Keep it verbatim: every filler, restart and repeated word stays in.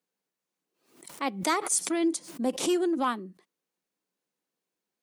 At that sprint, McEwen won.